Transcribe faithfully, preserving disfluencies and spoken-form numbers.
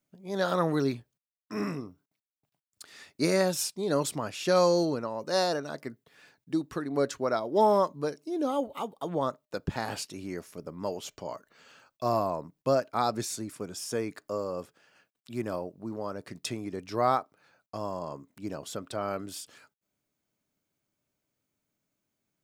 You know, I don't really yes, you know, it's my show and all that, and I could do pretty much what I want, but you know, I, I, I want the pastor here for the most part. Um, but obviously, for the sake of, you know, we want to continue to drop. Um, you know, sometimes